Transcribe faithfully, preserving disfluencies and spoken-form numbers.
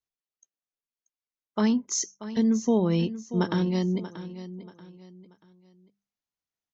Faint yn fwy mae angen i mi?